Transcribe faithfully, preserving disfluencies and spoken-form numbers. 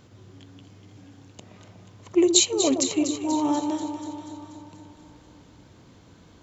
включи мультфильм моана